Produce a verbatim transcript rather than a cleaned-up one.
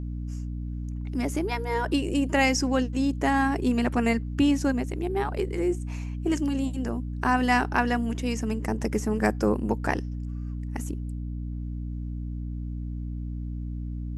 Y me hace miau miau y, y trae su bolita y me la pone en el piso y me hace miau miau. Él es, él es muy lindo. Habla, habla mucho y eso me encanta, que sea un gato vocal. Así.